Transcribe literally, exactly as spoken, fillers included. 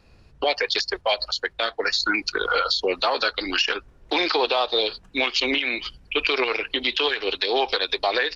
Toate aceste patru spectacole sunt uh, sold out, dacă nu mă înșel. Încă o dată mulțumim tuturor iubitorilor de operă, de balet,